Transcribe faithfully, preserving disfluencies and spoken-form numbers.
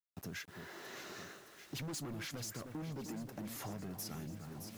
Ich muss meiner Schwester unbedingt ein Vorbild sein.